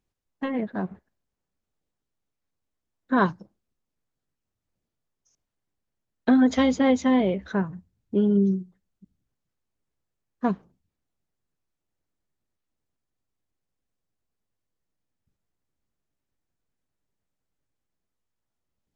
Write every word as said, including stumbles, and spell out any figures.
ใช่ค่ะค่ะเออใช่ใช่ใช่ค่ะอืมค่ะ